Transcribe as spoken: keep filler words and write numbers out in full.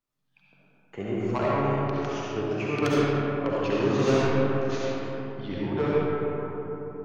Can you find the children of Jerusalem, Yehuda?